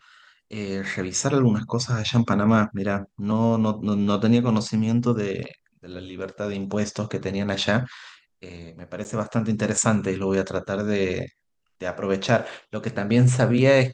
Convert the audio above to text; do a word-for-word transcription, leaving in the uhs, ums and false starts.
eh, revisar algunas cosas allá en Panamá. Mira, no, no, no, no tenía conocimiento de, de la libertad de impuestos que tenían allá. Eh, me parece bastante interesante y lo voy a tratar de, de aprovechar. Lo que también sabía es